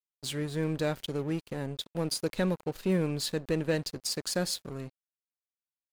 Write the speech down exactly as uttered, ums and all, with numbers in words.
was resumed after the weekend, once the chemical fumes had been vented successfully.